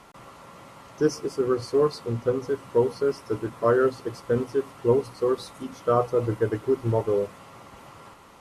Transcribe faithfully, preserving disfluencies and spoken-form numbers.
This is a resource-intensive process that requires expensive closed-source speech data to get a good model.